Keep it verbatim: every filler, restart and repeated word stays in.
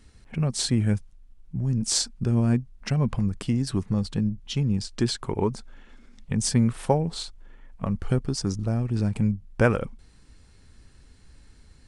I do not see her wince, though I drum upon the keys with most ingenious discords, and sing false on purpose as loud as I can bellow.